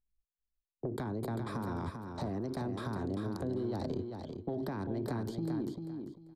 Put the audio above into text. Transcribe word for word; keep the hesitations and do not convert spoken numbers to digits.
โอกาสในการผ่าแผลในการผ่าเนี่ยมันก็จะใหญ่โอกาสในการที่